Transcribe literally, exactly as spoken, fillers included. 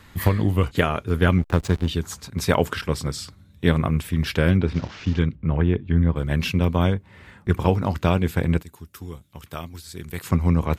von Uwe? Ja, also wir haben tatsächlich jetzt ein sehr aufgeschlossenes Ehrenamt an vielen Stellen. Da sind auch viele neue, jüngere Menschen dabei. Wir brauchen auch da eine veränderte Kultur. Auch da muss es eben weg von Honorar